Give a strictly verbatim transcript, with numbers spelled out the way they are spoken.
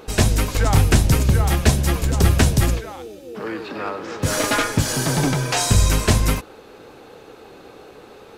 Original.